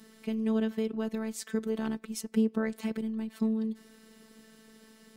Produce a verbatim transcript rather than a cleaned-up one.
a note of it, whether I scribble it on a piece of paper or type it in my phone.